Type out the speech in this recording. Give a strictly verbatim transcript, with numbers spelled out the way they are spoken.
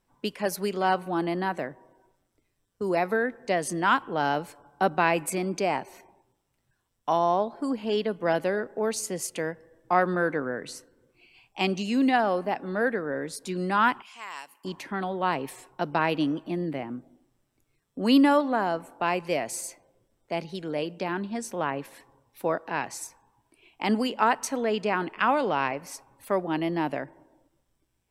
because we love one another. Whoever does not love abides in death. All who hate a brother or sister are murderers, and you know that murderers do not have eternal life abiding in them. We know love by this, that he laid down his life for us, and we ought to lay down our lives for one another.